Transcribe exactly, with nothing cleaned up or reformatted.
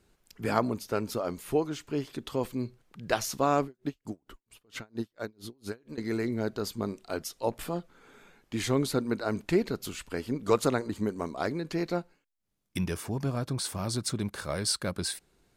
Wir haben uns dann zu einem Vorgespräch getroffen. Das war wirklich gut. Das ist wahrscheinlich eine so seltene Gelegenheit, dass man als Opfer die Chance hat, mit einem Täter zu sprechen. Gott sei Dank nicht mit meinem eigenen Täter. In der Vorbereitungsphase zu dem Kreis gab es